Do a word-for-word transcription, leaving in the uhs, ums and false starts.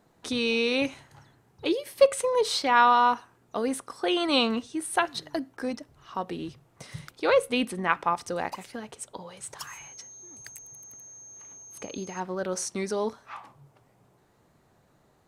Q. Are you fixing the shower? Oh, he's cleaning. He's such a good hubby. He always needs a nap after work. I feel like he's always tired. Let's get you to have a little snoozle.